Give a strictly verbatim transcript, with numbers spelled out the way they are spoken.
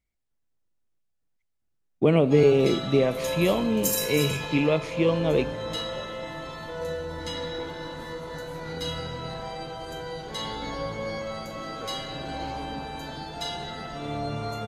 Bueno, de, de acción, eh, estilo acción, a ver.